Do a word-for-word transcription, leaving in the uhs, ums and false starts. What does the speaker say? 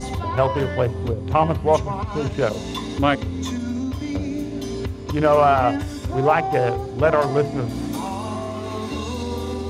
Healthier Place to Live. Thomas, welcome to the show. Mike. You know, uh, we like to let our listeners